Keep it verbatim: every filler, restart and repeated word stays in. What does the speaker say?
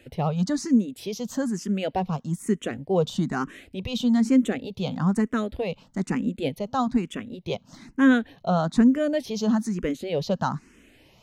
条，也就是你其实车子是没有办法一次转过去的，你必须呢先转一点，然后再倒退，再转一点，再倒退转一点。那呃纯哥呢其实他自己本身有设导